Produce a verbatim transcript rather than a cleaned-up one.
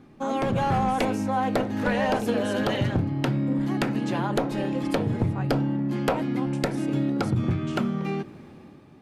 Regard us like a president. The job of